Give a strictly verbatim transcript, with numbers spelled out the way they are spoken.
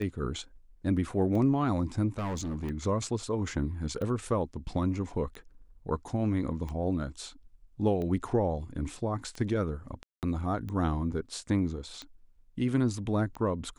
acres, and before one mile in ten thousand of the exhaustless ocean has ever felt the plunge of hook or combing of the haul nets, lo, we crawl in flocks together upon the hot ground that stings us, even as the black grubs